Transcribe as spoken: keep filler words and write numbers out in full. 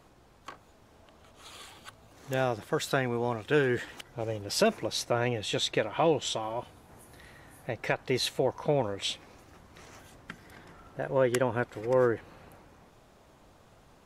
Now the first thing we want to do, I mean the simplest thing, is just get a hole saw and cut these four corners. That way you don't have to worry